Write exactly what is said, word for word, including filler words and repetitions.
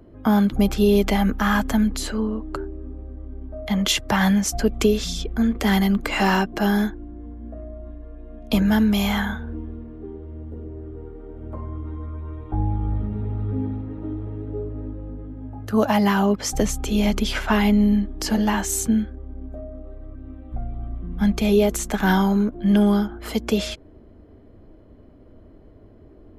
Und mit jedem Atemzug entspannst du dich und deinen Körper immer mehr. Du erlaubst es dir, dich fallen zu lassen und dir jetzt Raum nur für dich.